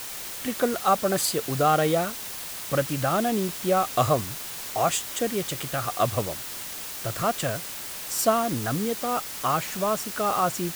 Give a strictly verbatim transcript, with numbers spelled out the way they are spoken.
Electrical आपणस्य उदारया प्रतिदाननीत्या अहम् आश्चर्यचकितः अभवम्, तथा च सा नम्यता आश्वासिका आसीत्।